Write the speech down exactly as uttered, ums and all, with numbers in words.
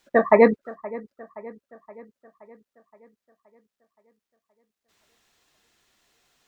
الحاجات الحاجات الحاجات الحاجات الحاجات الحاجات الحاجات الحاجات